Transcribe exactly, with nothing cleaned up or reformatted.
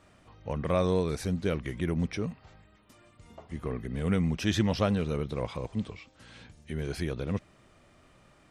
honrado, decente, al que quiero mucho y con el que me unen muchísimos años de haber trabajado juntos. Y me decía, tenemos